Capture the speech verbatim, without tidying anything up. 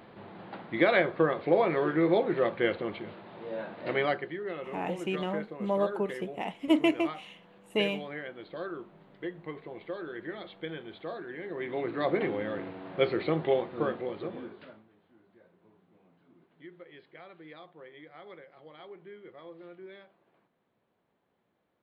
You got to have current flow in order to do a voltage drop test, don't you? Yeah. I mean, like if you're going to do a voltage ah, sí, drop no. test on a Modo starter cursi. cable, between the hot sí. cable there and the starter, big post on the starter, if you're not spinning the starter, you ain't going to voltage drop anyway, are you? Unless there's some current flowing somewhere. You, it's got to be operating. I would, what I would do if I was going to do that,